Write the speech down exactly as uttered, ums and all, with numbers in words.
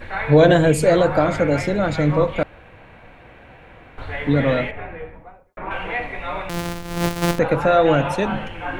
وانا هسألك عشر أسئلة عشان اتوقع. ايه رأيك؟ انت كفاءة وهتسد.